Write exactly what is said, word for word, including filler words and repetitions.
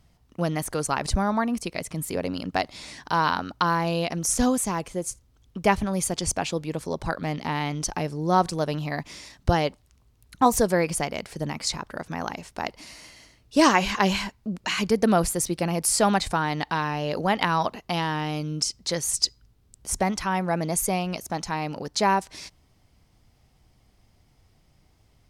when this goes live tomorrow morning, so you guys can see what I mean. But um, I am so sad because it's definitely such a special, beautiful apartment, and I've loved living here, but also very excited for the next chapter of my life. But yeah, I, I I did the most this weekend. I had so much fun. I went out and just spent time reminiscing, spent time with Jeff.